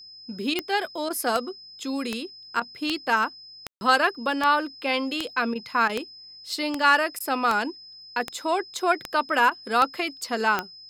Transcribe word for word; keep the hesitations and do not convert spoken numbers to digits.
भीतर ओसब चूड़ी आ फीता, घरक बनाओल कैंडी आ मिठाई, शृंगारक समान आ छोट छोट कपड़ा रखैत छलाह।